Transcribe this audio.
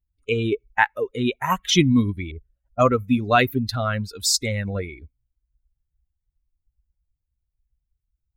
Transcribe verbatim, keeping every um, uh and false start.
a, a, a action movie out of the life and times of Stan Lee.